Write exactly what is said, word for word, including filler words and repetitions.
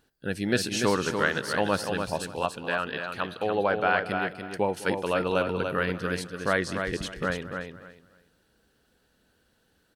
And if you miss it short of the green, it's almost an impossible up and down. It comes all the way back and you're twelve feet below the level of the green to this crazy pitched green.